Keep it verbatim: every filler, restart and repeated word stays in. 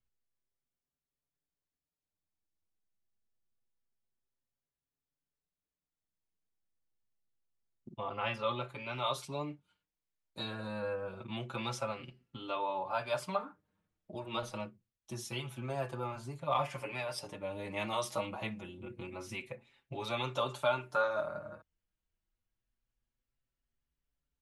انا عايز اقول لك ان انا اصلا آه، ممكن مثلا لو هاجي اسمع، قول مثلا تسعين في المية هتبقى مزيكا وعشرة في المية بس هتبقى أغاني. أنا أصلا بحب ال- المزيكا، وزي ما أنت قلت فعلا أنت.